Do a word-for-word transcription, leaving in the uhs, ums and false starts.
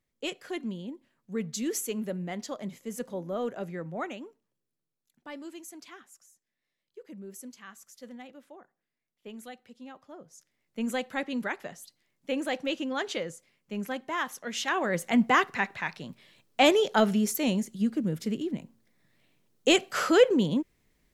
It could mean reducing the mental and physical load of your morning by moving some tasks. You could move some tasks to the night before. Things like picking out clothes, things like prepping breakfast, things like making lunches, things like baths or showers and backpack packing. Any of these things you could move to the evening. It could mean